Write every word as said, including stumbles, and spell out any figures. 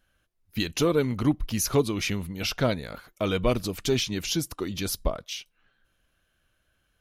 Wieczorem grupki schodzą się w mieszkaniach, ale bardzo wcześnie wszystko idzie spać.